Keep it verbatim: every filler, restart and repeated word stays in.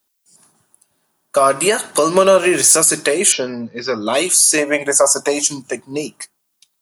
Cardiac pulmonary resuscitation is a life-saving resuscitation technique.